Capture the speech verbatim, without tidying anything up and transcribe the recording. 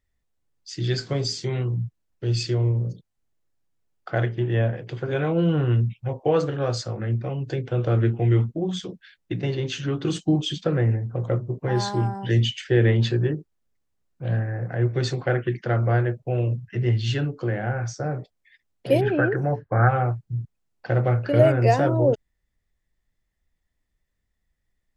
Esses dias conheci um, conheci um cara que ele é, eu tô fazendo um, uma pós-graduação, né? Então não tem tanto a ver com o meu curso e tem gente de outros cursos também, né? Então acaba que eu conheço Ah, gente diferente ali. É, aí eu conheci um cara que ele trabalha com energia nuclear, sabe? Aí que a gente bateu isso? um papo, cara Que bacana, sabe? Bom legal.